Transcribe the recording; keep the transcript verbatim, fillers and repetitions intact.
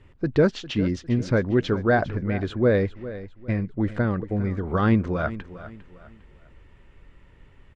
the Dutch cheese inside which a rat had made his way, and we found only the rind left.